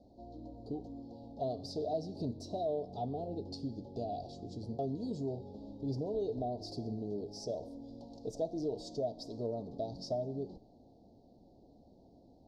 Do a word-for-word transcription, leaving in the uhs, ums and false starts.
Cool. Um, so as you can tell, I mounted it to the dash, which is unusual because normally it mounts to the mirror itself. It's got these little straps that go around the back side of it.